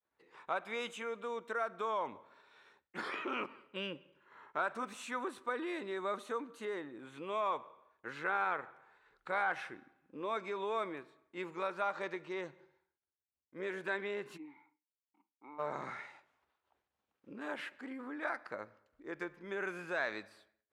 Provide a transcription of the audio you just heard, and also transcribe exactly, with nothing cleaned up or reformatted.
От вечера до утра дом. А тут еще воспаление во всем теле, зноб, жар, кашель, ноги ломят, и в глазах этакие междометия. Ой, наш Кривляка, этот мерзавец,